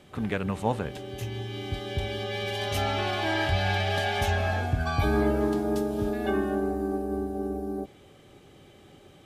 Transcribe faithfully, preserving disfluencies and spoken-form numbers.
Couldn't get enough of it.